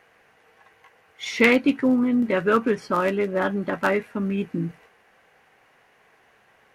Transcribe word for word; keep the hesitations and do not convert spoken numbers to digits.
Schädigungen der Wirbelsäule werden dabei vermieden.